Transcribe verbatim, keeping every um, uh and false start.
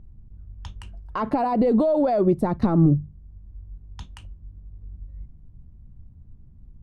Akara dey go well with akamu.